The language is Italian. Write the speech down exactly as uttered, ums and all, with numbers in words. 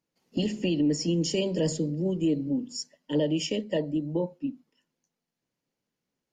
Il film si incentra su Woody e Buzz alla ricerca di Bo Peep.